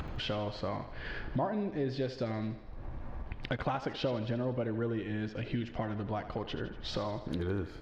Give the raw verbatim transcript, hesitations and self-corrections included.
show. So Martin is just um, a classic show in general, but it really is a huge part of the black culture. So it is.